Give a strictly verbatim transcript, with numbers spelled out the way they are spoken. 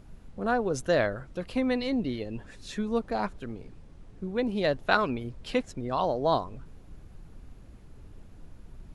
When I was there, there came an Indian to look after me, who when he had found me, kicked me all along.